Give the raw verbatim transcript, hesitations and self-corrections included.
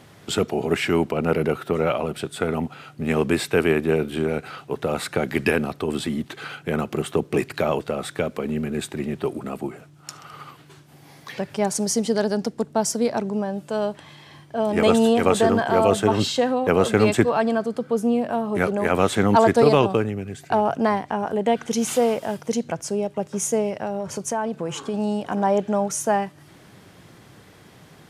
se pohoršuju, pane redaktore, ale přece jenom měl byste vědět, že otázka, kde na to vzít, je naprosto plytká otázka. Paní ministryni to unavuje. Tak já si myslím, že tady tento podpásový argument uh, není já vás, já vás jenom, já vašeho já vás věku cit... ani na tuto pozdní uh, hodinu. Já, já vás jenom ale citoval, paní ministryně. Uh, ne, uh, lidé, kteří, si, uh, kteří pracují a platí si uh, sociální pojištění a najednou se